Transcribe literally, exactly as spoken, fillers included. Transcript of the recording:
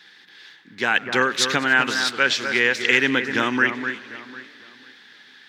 Got Dirks coming out as a special guest. Eddie Montgomery.